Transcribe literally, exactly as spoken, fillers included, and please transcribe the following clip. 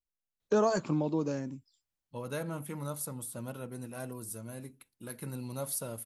ايه رأيك في الموضوع ده يعني؟ هو دايما في منافسة مستمرة بين الأهلي والزمالك، لكن المنافسة في